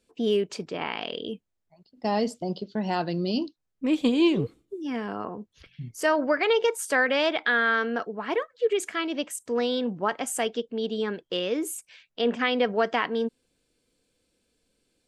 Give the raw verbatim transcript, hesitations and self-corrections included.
you today. Thank you, guys. Thank you for having me. Me too. You. So we're going to get started. Um, why don't you just kind of explain what a psychic medium is and kind of what that means